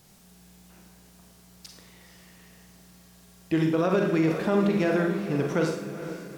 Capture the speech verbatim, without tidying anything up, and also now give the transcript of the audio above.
Dearly beloved, we have come together in the presence